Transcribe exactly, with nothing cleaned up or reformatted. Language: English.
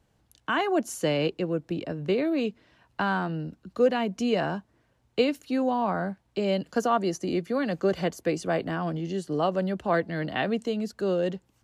I would say it would be a very um, good idea if you are in, because obviously if you're in a good headspace right now and you just love on your partner and everything is good,